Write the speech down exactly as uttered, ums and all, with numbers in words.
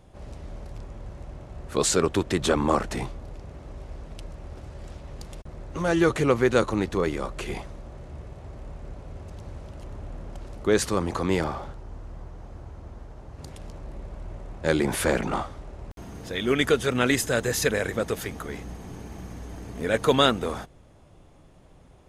Fossero tutti già morti. Meglio che lo veda con i tuoi occhi. Questo, amico mio, è l'inferno. Sei l'unico giornalista ad essere arrivato fin qui. Mi raccomando,